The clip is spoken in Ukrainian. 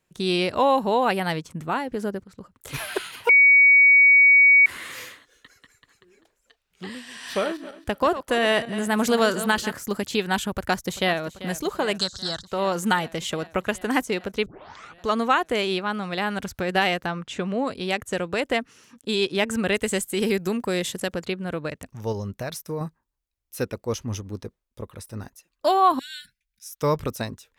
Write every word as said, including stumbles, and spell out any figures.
Такі, ого, а я навіть два епізоди послухав. Так от, не знаю, можливо, з наших слухачів нашого подкасту ще от не слухали Gap Year, то знайте, що от прокрастинацію потрібно планувати, і Іван Омелян розповідає там, чому і як це робити, і як змиритися з цією думкою, що це потрібно робити. Волонтерство – це також може бути прокрастинація. Ого! Сто процентів.